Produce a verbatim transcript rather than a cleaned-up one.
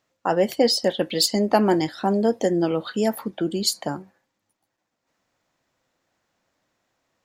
A veces se representa manejando tecnología futurista.